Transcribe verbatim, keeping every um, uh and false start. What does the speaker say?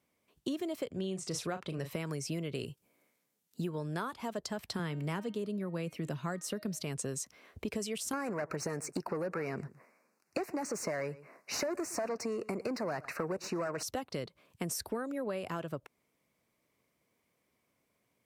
Even if it means disrupting the family's unity, you will not have a tough time navigating your way through the hard circumstances because your sign represents equilibrium. If necessary, show the subtlety and intellect for which you are respected and squirm your way out of a